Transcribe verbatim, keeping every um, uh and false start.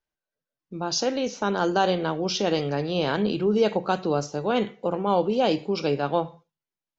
Baselizan aldare nagusiaren gainean irudia kokatua zegoen, horma hobia ikusgai dago.